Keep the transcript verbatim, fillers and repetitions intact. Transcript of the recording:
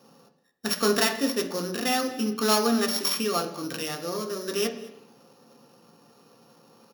Els contractes de conreu inclouen la cessió al conreador del dret